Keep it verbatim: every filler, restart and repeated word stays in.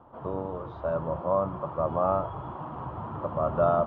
Itu saya mohon pertama kepada